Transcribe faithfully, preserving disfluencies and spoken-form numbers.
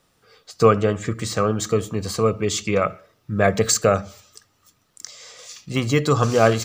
तो nine fifty seven में इसका उसने तस्वर पेश किया मैट्रिक्स का। जी ये तो हमने आज